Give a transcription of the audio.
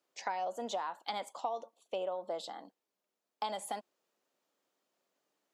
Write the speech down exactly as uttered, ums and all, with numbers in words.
trials in Jeff, and it's called Fatal Vision. And essentially